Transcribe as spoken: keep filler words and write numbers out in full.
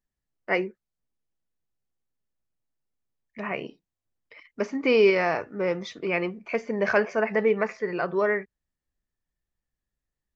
ايوه، ده حقيقي. بس انت آه، م- مش يعني بتحسي ان خالد صالح ده بيمثل الادوار؟